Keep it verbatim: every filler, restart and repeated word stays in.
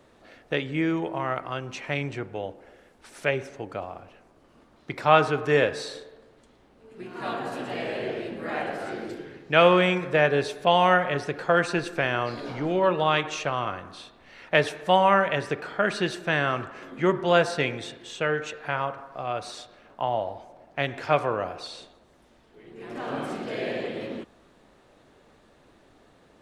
that you are unchangeable, faithful God. Because of this, we come today in gratitude, knowing that as far as the curse is found, your light shines. As far as the curse is found, your blessings search out us all and cover us. We come today